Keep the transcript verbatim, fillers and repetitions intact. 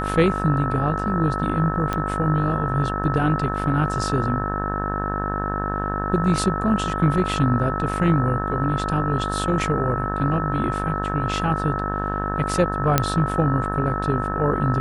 Faith in Ligeti was the imperfect formula of his pedantic fanaticism. But the subconscious conviction that the framework of an established social order cannot be effectually shattered except by some form of collective or individual